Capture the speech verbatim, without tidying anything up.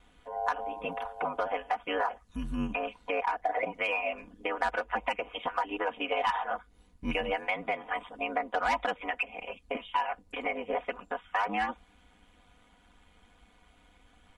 a los distintos puntos de la ciudad, uh-huh. este, a través de, de una propuesta que se llama Libros Liderados, uh-huh. que obviamente no es un invento nuestro, sino que este, ya viene desde hace muchos años.